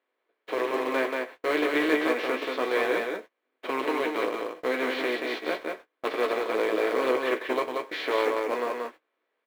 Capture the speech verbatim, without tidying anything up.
Torunum ne? Öyle biriyle tanışıyorsun sanıyor yani. Torunu muydu? Öyle bir şeydi işte. Hatırladığım kadarıyla. O da bir kırkılıp işi var bana.